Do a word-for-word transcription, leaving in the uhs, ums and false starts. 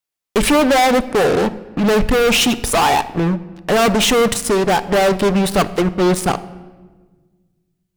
If you're there before, you may throw a sheep's eye at them, and I'll be sure to see that they'll give you something for your supper.